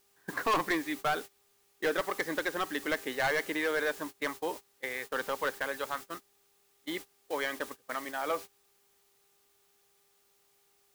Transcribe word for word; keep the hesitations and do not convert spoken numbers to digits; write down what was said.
como principal. Y otra porque siento que es una película que ya había querido ver de hace un tiempo, eh, sobre todo por Scarlett Johansson. Y obviamente porque fue nominada a los